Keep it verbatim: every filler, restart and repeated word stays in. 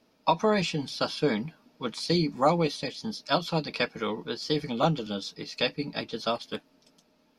Operation Sassoon would see railway stations outside the capital receiving Londoners escaping a disaster.